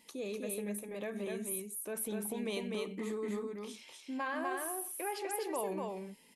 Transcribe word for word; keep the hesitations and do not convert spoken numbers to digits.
Que aí vai ser minha primeira vez. Tô assim, com medo, juro. Mas eu acho que vai ser bom.